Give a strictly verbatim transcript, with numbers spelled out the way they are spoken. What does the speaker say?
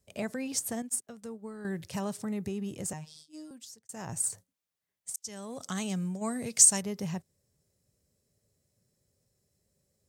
every sense of the word, California Baby is a huge success. Still, I am more excited to have